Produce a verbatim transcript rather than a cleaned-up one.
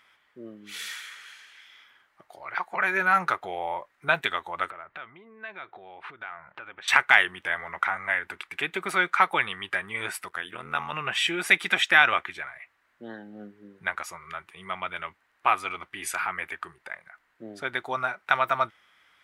うん、これはこれでなんかこうなんていうかこうだから多分みんながこう普段例えば社会みたいなものを考えるときって結局そういう過去に見たニュースとかいろんなものの集積としてあるわけじゃない、うんうんうん、なんかそのなんて今までのパズルのピースはめていくみたいな、うん、それでこうなたまたま